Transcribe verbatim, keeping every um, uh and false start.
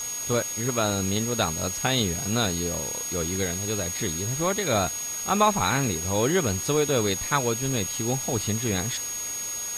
对，日本民主党的参议员呢，有有一个人他就在质疑，他说这个安保法案里头，日本自卫队为他国军队提供后勤支援，